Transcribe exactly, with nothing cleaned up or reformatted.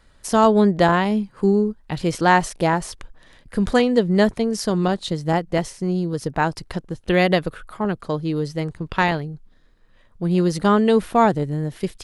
Saw one die who, at his last gasp, complained of nothing so much as that destiny was about to cut the thread of a chronicle he was then compiling, when he was gone no farther than the fifteenth